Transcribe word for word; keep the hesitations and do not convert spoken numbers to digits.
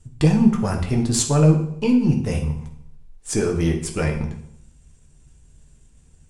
Don't want him to swallow anything, Sylvie explained.